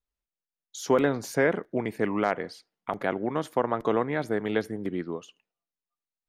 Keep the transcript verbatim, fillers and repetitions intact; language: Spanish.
Suelen ser unicelulares, aunque algunos forman colonias de miles de individuos.